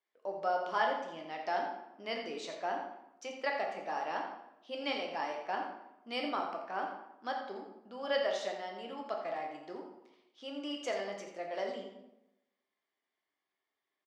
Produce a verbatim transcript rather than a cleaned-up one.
ಒಬ್ಬ ಭಾರತೀಯ ನಟ, ನಿರ್ದೇಶಕ, ಚಿತ್ರಕಥೆಗಾರ, ಹಿನ್ನೆಲೆ ಗಾಯಕ, ನಿರ್ಮಾಪಕ ಮತ್ತು ದೂರದರ್ಶನ ನಿರೂಪಕರಾಗಿದ್ದು, ಹಿಂದಿ ಚಲನಚಿತ್ರಗಳಲ್ಲಿ